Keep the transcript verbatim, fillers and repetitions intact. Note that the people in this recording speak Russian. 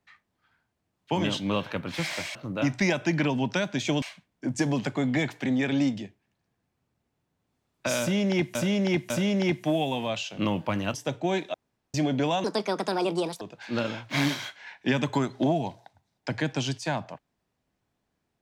Помнишь? У меня была такая прическа. Да. И ты отыграл вот это, еще вот... У тебя был такой гэг в премьер-лиге. Синий, синий, синий поло ваше. Ну, понятно. С такой Дима Билан. Но только у которого аллергия на что-то. Да, да. Я такой, о, так это же театр.